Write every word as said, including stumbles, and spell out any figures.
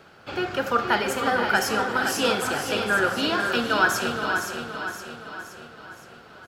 Que fortalece la educación con ciencia, tecnología e innovación.